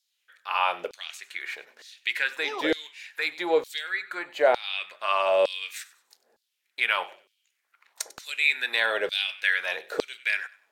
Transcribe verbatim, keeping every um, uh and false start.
on the prosecution, because they really? do they do a very good job of, you know, putting the narrative out there that it could have been